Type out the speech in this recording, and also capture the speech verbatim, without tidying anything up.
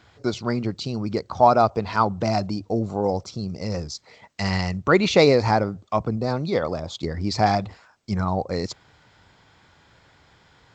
this Ranger team, we get caught up in how bad the overall team is. And Brady Shea has had an up and down year last year. He's had, you know, it's